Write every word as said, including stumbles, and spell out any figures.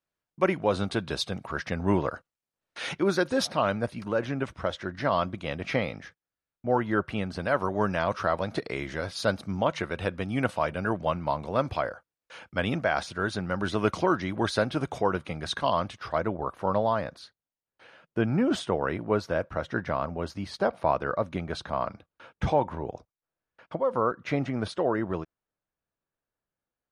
but he wasn't a distant Christian ruler. It was at this time that the legend of Prester John began to change. More Europeans than ever were now traveling to Asia, since much of it had been unified under one Mongol empire. Many ambassadors and members of the clergy were sent to the court of Genghis Khan to try to work for an alliance. The new story was that Prester John was the stepfather of Genghis Khan, Togrul. However, changing the story really